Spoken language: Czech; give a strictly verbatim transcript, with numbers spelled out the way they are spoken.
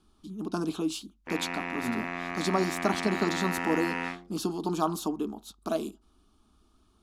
nebo ten rychlejší. Tečka prostě. Takže mají strašně rychle řešen spory, nejsou o tom žádný soudy moc. Prej.